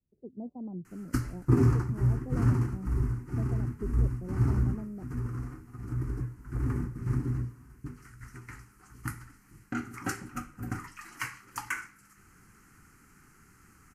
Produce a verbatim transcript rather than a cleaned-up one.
รู้สึกไม่สม่ำเสมออะสุดท้ายก็เลยแบบไปสลับฟิตเนสไปแล้วกันแล้วมันแบบ